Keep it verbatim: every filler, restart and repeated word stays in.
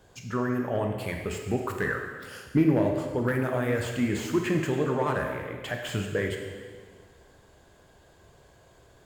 during an on-campus book fair. Meanwhile, Lorena I S D is switching to Literati, a Texas-based